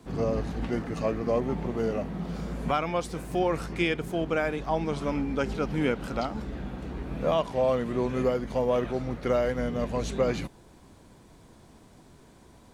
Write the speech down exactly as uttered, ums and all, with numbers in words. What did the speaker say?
Ik denk, dan ga ik dat ook weer proberen. Waarom was de vorige keer de voorbereiding anders dan dat je dat nu hebt gedaan? Ja, gewoon. Ik bedoel, nu weet ik gewoon waar ik op moet trainen en uh, gewoon special.